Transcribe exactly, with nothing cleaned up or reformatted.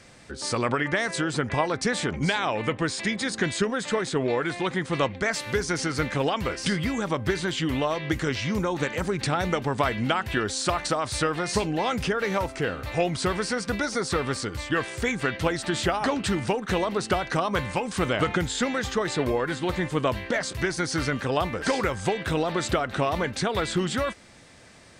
celebrity dancers, and politicians. Now, the prestigious Consumers' Choice Award is looking for the best businesses in Columbus. Do you have a business you love because you know that every time they'll provide knock-your-socks-off service? From lawn care to healthcare, home services to business services, your favorite place to shop. Go to vote columbus dot com and vote for them. The Consumers' Choice Award is looking for the best businesses in Columbus. Go to vote columbus dot com and tell us who's your